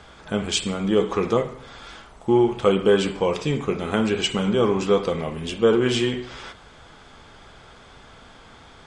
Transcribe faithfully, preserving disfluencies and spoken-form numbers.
هم هشمندی کردان کو تای بیجی پارتیم کردن هم جه هشمندی روجلات نابین جبر بیجی